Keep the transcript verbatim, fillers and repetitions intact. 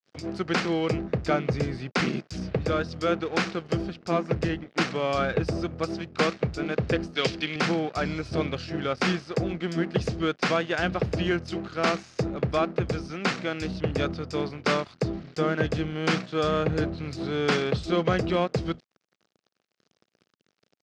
zu betonen, ganz easy Beats. Ja, ich werde unterwürfig Puzzle gegenüber. Er ist sowas wie Gott und seine Texte auf dem Niveau eines Sonderschülers. Diese ungemütlich wird, war hier einfach viel zu krass. Warte, wir sind gar nicht im Jahr zweitausendacht. Deine Gemüter erhitzen sich. Oh mein Gott, wird